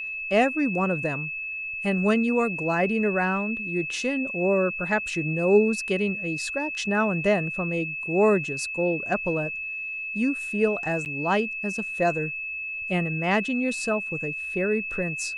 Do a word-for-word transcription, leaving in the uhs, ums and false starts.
every one of them. And when you are gliding around, your chin or perhaps your nose getting a scratch now and then from a gorgeous gold epaulet, you feel as light as a feather, and imagine yourself with a fairy prince